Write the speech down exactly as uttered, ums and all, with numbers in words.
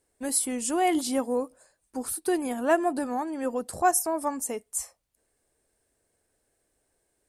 Monsieur Joël Giraud, pour soutenir l'amendement numéro trois cent vingt-sept.